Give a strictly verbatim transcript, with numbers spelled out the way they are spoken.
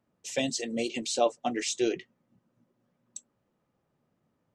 fence and made himself understood.